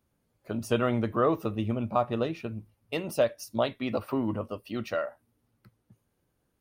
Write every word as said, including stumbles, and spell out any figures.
Considering the growth of the human population, insects might be the food of the future.